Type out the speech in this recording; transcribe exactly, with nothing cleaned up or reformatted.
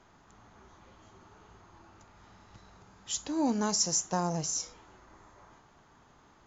что у нас осталось